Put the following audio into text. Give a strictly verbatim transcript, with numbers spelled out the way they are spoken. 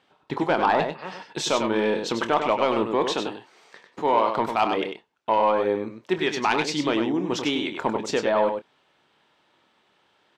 det kunne være mig, som, øh, som knokler røven ud bukserne på at komme fremad. Og øh, det bliver til mange timer i ugen, måske kommer det til at være over